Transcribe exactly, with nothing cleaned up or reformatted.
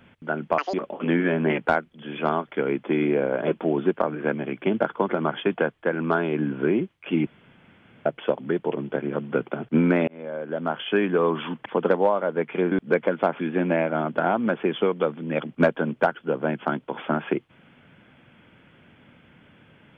Dans le passé, on a eu un impact du genre qui a été euh, imposé par les Américains. Par contre, le marché était tellement élevé qu'il est absorbé pour une période de temps. Mais euh, le marché, là, il faudrait voir avec de quelle façon l'usine est rentable, mais c'est sûr de venir mettre une taxe de vingt-cinq pour cent, c'est